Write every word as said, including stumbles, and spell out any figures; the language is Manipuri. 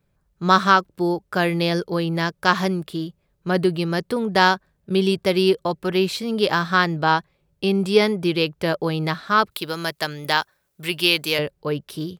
ꯃꯍꯥꯛꯄꯨ ꯀꯔꯅꯦꯜ ꯑꯣꯏꯅ ꯀꯥꯍꯟꯈꯤ, ꯃꯗꯨꯒꯤ ꯃꯇꯨꯡꯗ ꯃꯤꯂꯤꯇꯔꯤ ꯑꯣꯄꯔꯦꯁꯟꯒꯤ ꯑꯍꯥꯟꯕ ꯏꯟꯗꯤꯌꯟ ꯗꯤꯔꯦꯛꯇꯔ ꯑꯣꯏꯅ ꯍꯥꯞꯈꯤꯕ ꯃꯇꯝꯗ ꯕ꯭ꯔꯤꯒꯦꯗꯤꯌꯔ ꯑꯣꯏꯈꯤ꯫